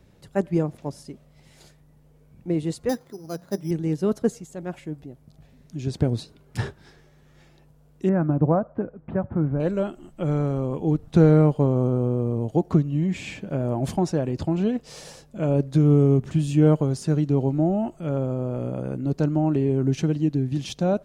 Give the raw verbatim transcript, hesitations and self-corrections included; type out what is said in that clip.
traduit en français. Mais j'espère qu'on va traduire les autres si ça marche bien. J'espère aussi. Et à ma droite, Pierre Pevel, euh, auteur euh, reconnu euh, en France et à l'étranger euh, de plusieurs séries de romans, euh, notamment les, Le Chevalier de Willstadt,